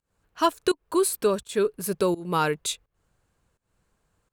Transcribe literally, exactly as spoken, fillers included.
ہفتُک کُس دۄہ چھُ زٕتووُہ مارچ؟